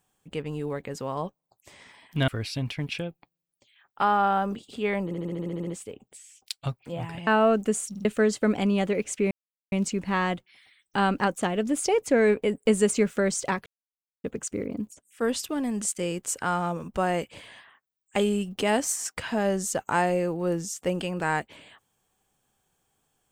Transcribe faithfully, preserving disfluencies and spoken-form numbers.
giving you work as well. No, first internship? Um, here in, in, in, in the States. Oh, yeah. Okay. How this differs from any other experience you've had um, outside of the States, or is, is this your first active experience? First one in the States, um, but I guess because I was thinking that